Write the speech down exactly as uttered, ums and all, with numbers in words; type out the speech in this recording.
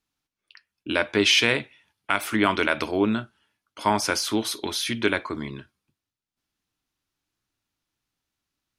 La Peychaie, affluent de la Dronne, prend sa source au sud de la commune.